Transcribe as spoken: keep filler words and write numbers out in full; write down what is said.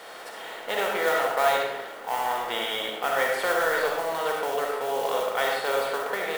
And over here on the right, on the unrated server, is a whole other folder full of I S Os for previous